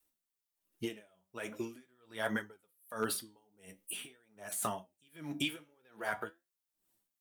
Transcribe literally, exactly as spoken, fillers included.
You know, like literally, I remember the first moment hearing that song, even even more than rapper.